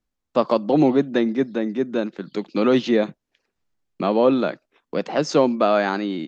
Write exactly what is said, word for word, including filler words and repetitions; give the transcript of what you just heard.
تقدموا جدا جدا جدا في التكنولوجيا. ما بقولك، وتحسهم بقى يعني